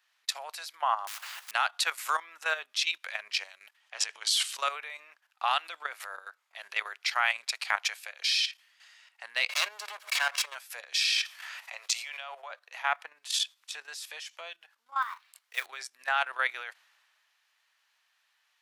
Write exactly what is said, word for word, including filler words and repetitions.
told his mom not to vroom the Jeep engine as it was floating on the river and they were trying to catch a fish. And they ended up catching a fish. And do you know what happened to this fish, Bud? What? It was not a regular